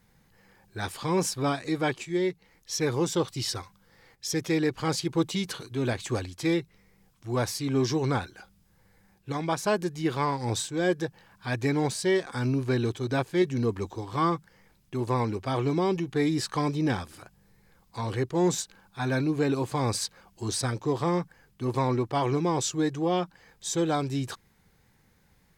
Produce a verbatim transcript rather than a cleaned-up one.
La France va évacuer ses ressortissants. C'étaient les principaux titres de l'actualité. Voici le journal. L'ambassade d'Iran en Suède a dénoncé un nouvel auto-da-fé du noble Coran devant le Parlement du pays scandinave. En réponse à la nouvelle offense au Saint-Coran devant le Parlement suédois ce lundi